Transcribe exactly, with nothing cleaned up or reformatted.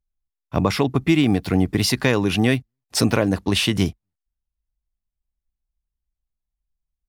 Обошел по периметру, не пересекая лыжней центральных площадей.